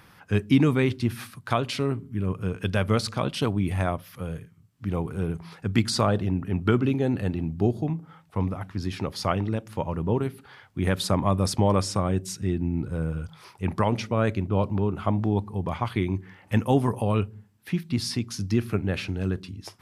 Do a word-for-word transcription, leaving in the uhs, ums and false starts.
uh, innovative culture, you know, a, a diverse culture. We have, uh, you know, a, a big site in, in Böblingen and in Bochum from the acquisition of SignLab for automotive. We have some other smaller sites in uh, in Braunschweig, in Dortmund, Hamburg, Oberhaching, and overall fifty-six different nationalities.